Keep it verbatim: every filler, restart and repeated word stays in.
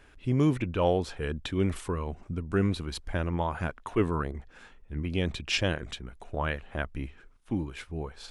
He moved a doll's head to and fro, the brims of his Panama hat quivering, and began to chant in a quiet, happy, foolish voice.